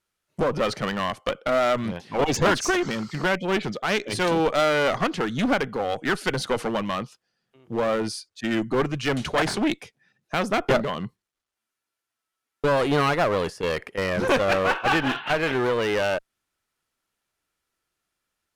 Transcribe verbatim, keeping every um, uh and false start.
Well, it does coming off, but um, yeah, always hurts. That's great, man. Congratulations. I Thank so uh, Hunter, you had a goal. Your fitness goal for one month was to go to the gym twice a week. How's that been yeah. going? Well, you know, I got really sick, and so I didn't. I didn't really. Uh,